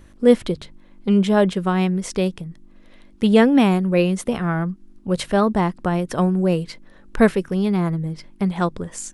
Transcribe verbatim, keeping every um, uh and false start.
Lift it, and judge if I am mistaken." The young man raised the arm, which fell back by its own weight, perfectly inanimate and helpless.